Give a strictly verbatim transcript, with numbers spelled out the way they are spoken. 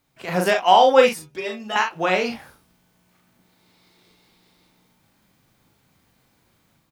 Has it always been that way?